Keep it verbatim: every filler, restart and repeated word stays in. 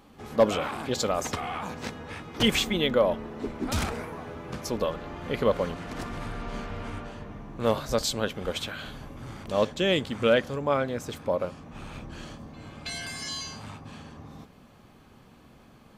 Dobrze, jeszcze raz. I w świnie go. Cudownie. I chyba po nim. No, zatrzymaliśmy gościa. No, dzięki, Black, normalnie jesteś w porę.